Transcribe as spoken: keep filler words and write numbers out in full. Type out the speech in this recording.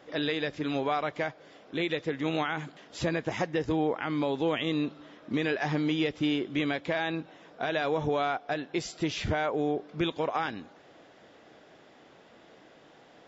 الليلة المباركة ليلة الجمعة سنتحدث عن موضوع من الأهمية بمكان، ألا وهو الاستشفاء بالقرآن.